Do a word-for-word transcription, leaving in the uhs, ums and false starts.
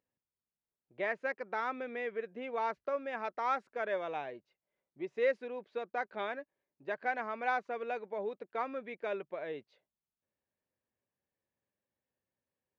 गैसक दाममे वृद्धि वास्तवमे हताश करयवला अछि, विशेष रूपसँ तखन जखन हमरा सब लग बहुत कम विकल्प अछि।